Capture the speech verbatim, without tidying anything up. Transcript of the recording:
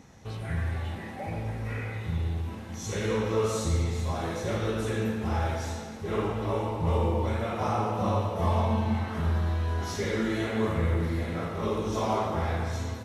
Sail the seas by skeleton flags. Yo ho ho and about the gong. Scary and we're merry and our clothes are rags.